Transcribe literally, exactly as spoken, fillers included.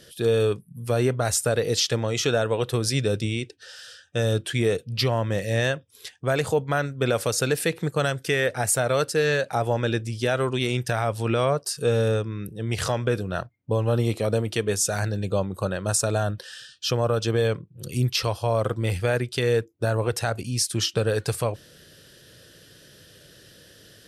و یه بستر اجتماعیشو در واقع توضیح دادید توی جامعه، ولی خب من بلافاصله فکر میکنم که اثرات عوامل دیگر رو روی این تحولات میخوام بدونم به عنوان یک آدمی که به صحنه نگاه میکنه. مثلا شما راجع به این چهار محوری که در واقع تبعیض توش داره اتفاق